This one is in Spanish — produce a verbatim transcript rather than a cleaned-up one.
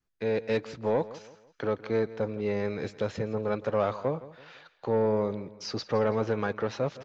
Eh, Xbox creo que también está haciendo un gran trabajo con sus programas de Microsoft